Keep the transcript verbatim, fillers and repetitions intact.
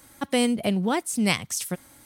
happened and what's next for